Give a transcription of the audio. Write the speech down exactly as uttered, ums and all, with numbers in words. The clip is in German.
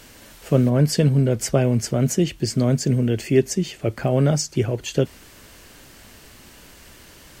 Von neunzehnhundertzweiundzwanzig bis neunzehnhundertvierzig war Kaunas die Hauptstadt